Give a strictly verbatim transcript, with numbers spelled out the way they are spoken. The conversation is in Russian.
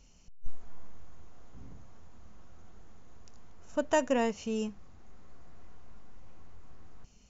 фотографии